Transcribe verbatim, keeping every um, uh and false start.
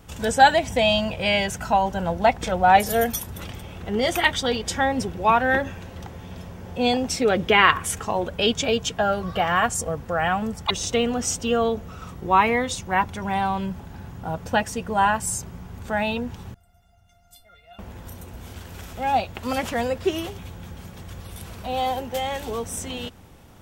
This other thing is called an electrolyzer, and this actually turns water into a gas called H H O gas, or brown. There's stainless steel wires wrapped around a plexiglass frame. There we go. Right, I'm gonna turn the key and then we'll see.